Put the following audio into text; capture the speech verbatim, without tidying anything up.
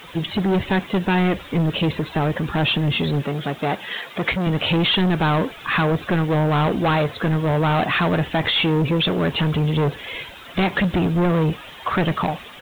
to be affected by it. In the case of salary compression issues and things like that, the communication about how it's going to roll out, why it's going to roll out, how it affects you, here's what we're attempting to do, that could be really critical.